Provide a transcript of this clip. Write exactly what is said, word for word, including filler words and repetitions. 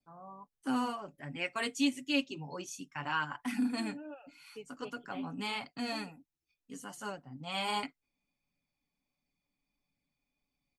ああ、そうだね。これチーズケーキも美味しいから、うんうん。チーズケーそことかキ大好き。もね、ううん。ん。良さそうだね。